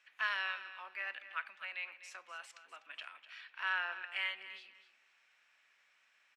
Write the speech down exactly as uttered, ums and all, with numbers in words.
Um, all good. I'm not complaining. So blessed. Love my job. Um, and